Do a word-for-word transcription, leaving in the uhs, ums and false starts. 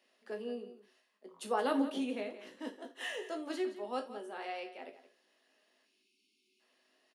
कहीं ज्वालामुखी है। तो मुझे बहुत मजा आया है कैरेक्टर